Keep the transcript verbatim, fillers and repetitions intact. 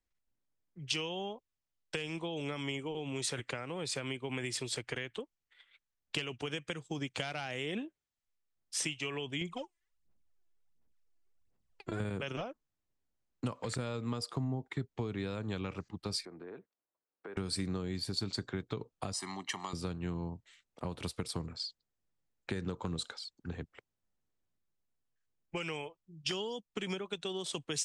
Yo tengo un amigo muy cercano, ese amigo me dice un secreto que lo puede perjudicar a él si yo lo digo, Eh, ¿verdad? no, o sea, es más como que podría dañar la reputación de él, pero si no dices el secreto, hace mucho más daño a otras personas que no conozcas, un ejemplo. Bueno, yo primero que todo sospe-